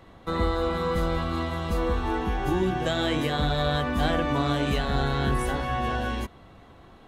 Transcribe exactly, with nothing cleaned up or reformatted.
budaya, dharma,